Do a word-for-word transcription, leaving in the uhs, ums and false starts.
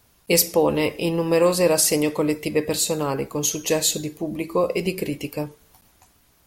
Espone in numerose rassegne collettive personali con successo di pubblico e di critica.